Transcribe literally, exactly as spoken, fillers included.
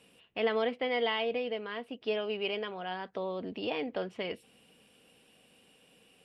El amor está en el aire y demás, y quiero vivir enamorada todo el día, entonces